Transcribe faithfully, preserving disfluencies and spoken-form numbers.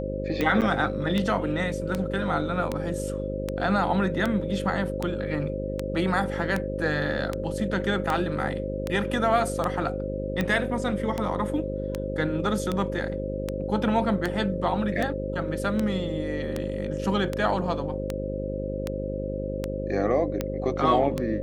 مفيش يا عم اجابه. ماليش دعوه بالناس، لازم اتكلم على اللي انا بحسه. انا عمرو دياب ما بيجيش معايا في كل الاغاني، بيجي معايا في حاجات آه، بسيطه كده بتعلم معايا، غير كده بقى الصراحه لا. انت عارف مثلا في واحد اعرفه كان مدرس الرياضه بتاعي، من كتر ما هو كان بيحب عمرو دياب كان مسمي الشغل بتاعه الهضبه. يا راجل من كتر ما اه هو والله. بي